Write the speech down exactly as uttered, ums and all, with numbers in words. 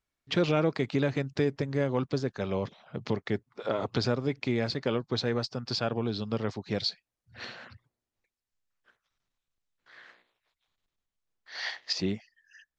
hecho, es raro que aquí la gente tenga golpes de calor, eh, porque a pesar de que hace calor, pues hay bastantes árboles donde refugiarse. Sí.